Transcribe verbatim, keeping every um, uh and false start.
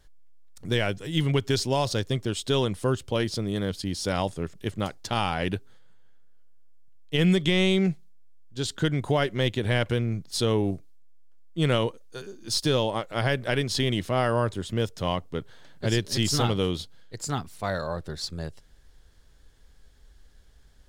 they had, even with this loss, I think they're still in first place in the N F C South, or if not tied. In the game, just couldn't quite make it happen. So, you know, uh, still, I, I had I didn't see any fire Arthur Smith talk, but it's, I did see some not, of those. It's not fire Arthur Smith.